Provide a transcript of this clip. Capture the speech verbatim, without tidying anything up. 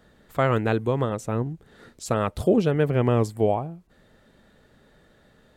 faire un album ensemble sans trop jamais vraiment se voir.